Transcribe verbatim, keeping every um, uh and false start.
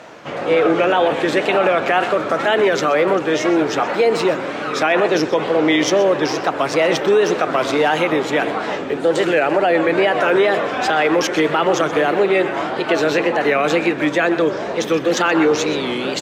Eh, una labor que sé que no le va a quedar corta a Tania, sabemos de su sapiencia, sabemos de su compromiso, de su capacidad de estudio, de su capacidad gerencial. Entonces le damos la bienvenida a Tania, sabemos que vamos a quedar muy bien y que esa secretaría va a seguir brillando estos dos años y